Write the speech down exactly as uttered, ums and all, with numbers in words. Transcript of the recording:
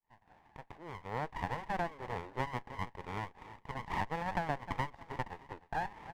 특히 내 다른 사람들의 의견을 듣는 들은 그냥 답을 해달라는 그런 취지가 될 수 있다.